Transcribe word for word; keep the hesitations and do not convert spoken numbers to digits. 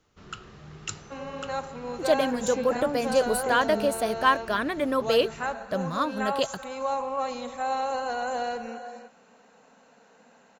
जॾहिं मुंहिंजो पुटु पंहिंजे उस्ताद खे सहकार कान ॾिनो पिए त मां हुन खे